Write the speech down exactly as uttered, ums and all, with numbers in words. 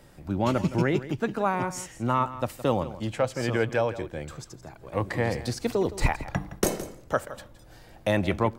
We want to break the glass, not the filament. You trust me so to do a delicate thing? Twist it that way. Okay. Just, just give it a little tap. Perfect. And you broke